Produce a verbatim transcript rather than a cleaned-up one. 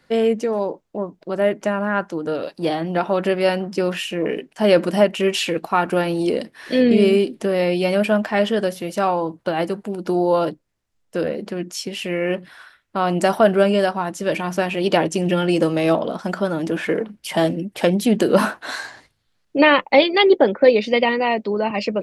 因为就我我在加拿大读的研，然后这边就是他也不太支持跨专业，因嗯为对研究生开设的学校本来就不多，对，就其实啊、你再换专业的话，基本上算是一点儿竞争力都没有了，很可能就是全全聚德。那哎，那你本科也是在加拿大读的，还是本？